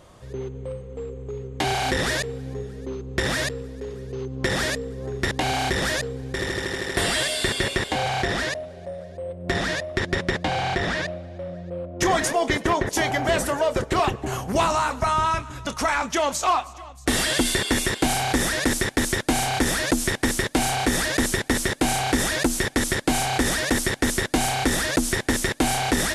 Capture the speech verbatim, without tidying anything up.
Joint smoking, dope taking, master of the cut. While I rhyme, the crowd jumps up.